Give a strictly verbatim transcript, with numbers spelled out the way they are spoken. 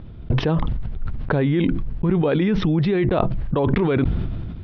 അച്ഛാ, കയ്യിൽ ഒരു വലിയ സൂചിയായിട്ടാ ഡോക്ടർ വരുന്നത്.